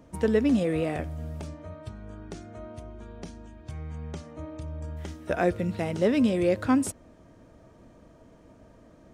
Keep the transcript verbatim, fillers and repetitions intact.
The living area. The open plan living area consists